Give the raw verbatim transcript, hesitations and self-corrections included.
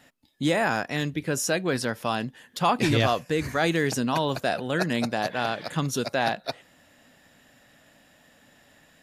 Yeah, and because segues are fun, talking yeah. about big writers and all of that learning that uh, comes with that.